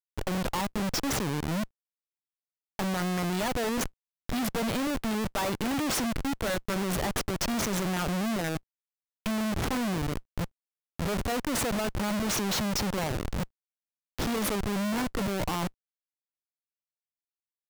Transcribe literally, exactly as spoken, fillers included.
and authenticity. Among many others, he's been interviewed by Anderson Cooper for his expertise as a mountaineer. And finally, the focus of our conversation today. He is a remarkable author.